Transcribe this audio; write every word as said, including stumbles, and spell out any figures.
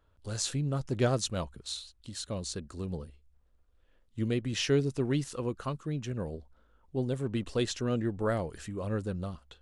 "Blaspheme not the gods, Malchus," Giscon said gloomily. "You may be sure that the wreath of a conquering general will never be placed around your brow if you honor them not."